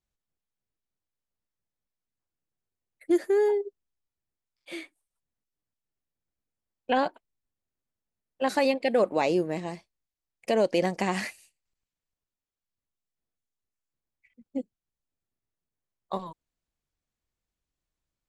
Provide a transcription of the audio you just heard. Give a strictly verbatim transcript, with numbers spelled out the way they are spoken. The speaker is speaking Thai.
แล้วแล้วเขายังกระโดดไหวอยู่ไหมคะกระโดดตีลังกาอ๋อ